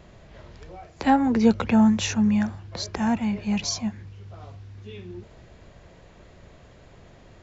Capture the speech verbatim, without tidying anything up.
там где клен шумел старая версия